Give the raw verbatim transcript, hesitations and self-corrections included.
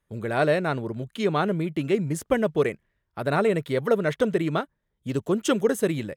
உங்களால நான் ஒரு முக்கியமான மீட்டிங்கை மிஸ் பண்ணப் போறேன், அதனால எனக்கு எவ்வளவு நஷ்டம் தெரியுமா? இது கொஞ்சம் கூட சரியில்ல.